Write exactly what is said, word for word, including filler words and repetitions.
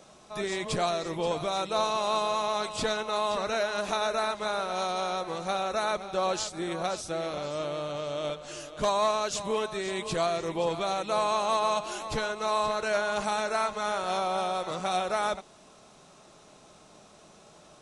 دی کرب و بلا کنار حرمم، حرم داشتی حسن. کاش بودی کرب و بلا کنار حرمم، حرم